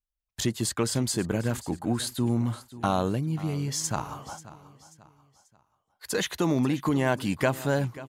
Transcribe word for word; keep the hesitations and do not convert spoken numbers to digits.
Přitiskl jsem si bradavku k ústům a lenivě ji sál. Chceš k tomu mlíku nějaký kafe?